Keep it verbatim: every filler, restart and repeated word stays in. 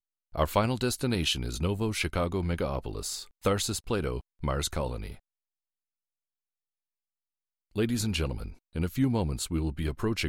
Our final destination is Novo Chicago Megapolis, Tharsis Plato, Mars Colony. Ladies and gentlemen, in a few moments we will be approaching